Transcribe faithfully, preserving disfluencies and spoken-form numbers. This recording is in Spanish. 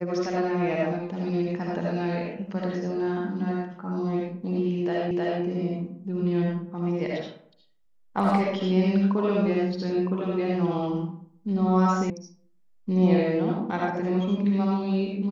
Me gusta la Navidad, también me encanta la Navidad, me parece una, una época muy, muy linda y de, de unión familiar. Aunque aquí en Colombia, yo estoy en Colombia, no, no hace nieve, ¿no? Acá tenemos un clima muy,